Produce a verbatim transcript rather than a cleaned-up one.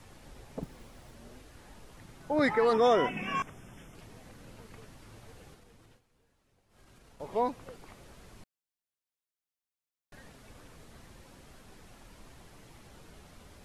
Uy, qué buen gol. Ojo.